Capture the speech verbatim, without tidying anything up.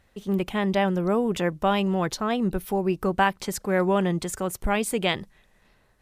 kicking the can down the road or buying more time before we go back to square one and discuss price again?